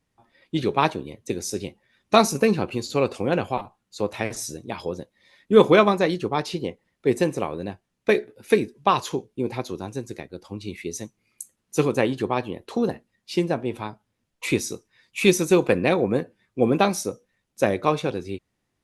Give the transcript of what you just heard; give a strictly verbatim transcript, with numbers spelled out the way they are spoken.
一九八九年这个事件，当时邓小平说了同样的话，说台死人压活人。因为胡耀邦在一九八七年被政治老人呢被废罢黜，因为他主张政治改革，同情学生。之后在一九八九年突然心脏病发去世，去世之后本来我们我们当时在高校的这些